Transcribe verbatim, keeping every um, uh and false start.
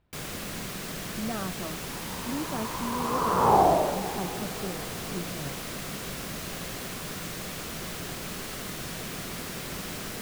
Naddo, ni daeth neb yn cael cyswllt i hyn.